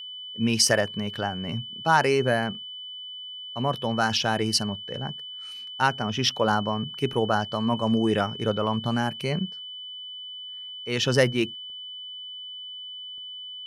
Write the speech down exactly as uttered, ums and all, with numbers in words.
mi szeretnék lenni. Pár éve a Martonvásári, hiszen ott élek, általános iskolában kipróbáltam magam újra irodalomtanárként, és az egyik